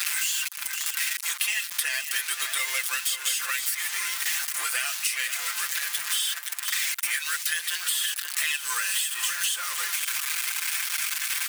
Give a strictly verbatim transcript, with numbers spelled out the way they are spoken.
You can't tap into the deliverance and strength you need without genuine repentance. In repentance and rest is your salvation.